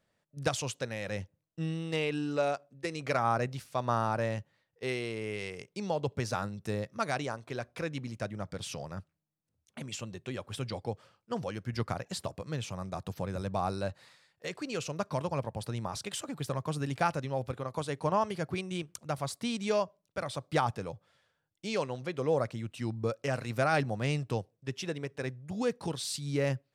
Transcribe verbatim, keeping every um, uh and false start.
da sostenere nel denigrare, diffamare eh, in modo pesante magari anche la credibilità di una persona. E mi sono detto, io a questo gioco non voglio più giocare e stop, me ne sono andato fuori dalle balle. E quindi io sono d'accordo con la proposta di Musk. E so che questa è una cosa delicata, di nuovo, perché è una cosa economica, quindi dà fastidio, però sappiatelo, io non vedo l'ora che YouTube, e arriverà il momento, decida di mettere due corsie